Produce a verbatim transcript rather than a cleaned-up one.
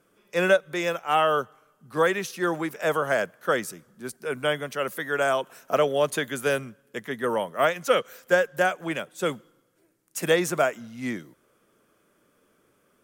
Ended up being our greatest year we've ever had. Crazy. Just I'm not even going to try to figure it out. I don't want to because then it could go wrong. All right. And so that that we know. So today's about you.